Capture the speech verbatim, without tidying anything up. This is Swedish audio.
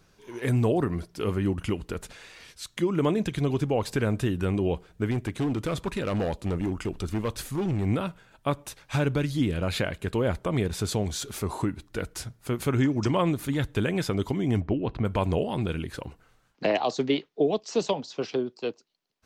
enormt över jordklotet. Skulle man inte kunna gå tillbaka till den tiden då när vi inte kunde transportera maten över jordklotet? Vi var tvungna att härbärgera käket och äta mer säsongsförskjutet. För, för hur gjorde man för jättelänge sedan? Det kom ju ingen båt med bananer liksom. Nej, alltså vi åt säsongsförskjutet